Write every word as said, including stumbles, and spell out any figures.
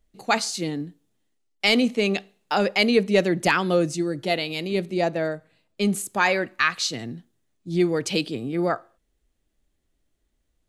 question anything of any of the other downloads you were getting, any of the other inspired action you were taking. You were